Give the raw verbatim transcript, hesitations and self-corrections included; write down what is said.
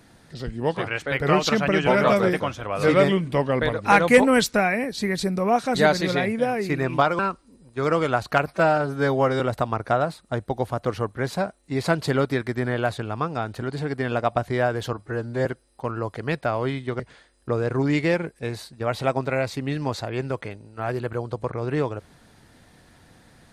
que se equivoca. Pero él siempre trata de, de darle un toque al partido. ¿A qué no está, eh? Sigue siendo baja, se perdió la ida. Y... Sin embargo, yo creo que las cartas de Guardiola están marcadas, hay poco factor sorpresa, y es Ancelotti el que tiene el as en la manga. Ancelotti es el que tiene la capacidad de sorprender con lo que meta. Hoy yo creo que lo de Rüdiger es llevarse la contraria a sí mismo, sabiendo que nadie le preguntó por Rodrigo.